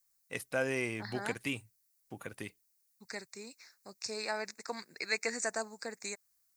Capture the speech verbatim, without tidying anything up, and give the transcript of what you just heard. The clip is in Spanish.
Está de Ajá. Booker T. Booker T. Booker T. Ok, a ver, ¿de, cómo- de qué se trata Booker T?